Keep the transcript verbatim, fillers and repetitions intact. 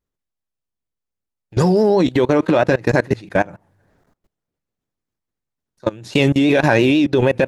No, y yo creo que lo va a tener que sacrificar. Son cien gigas ahí y tú metes